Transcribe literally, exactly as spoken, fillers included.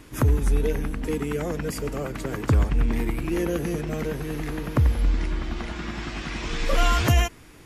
फूज रहे तेरी आन सदा, चाहे जान मेरी ये रहे ना रहे।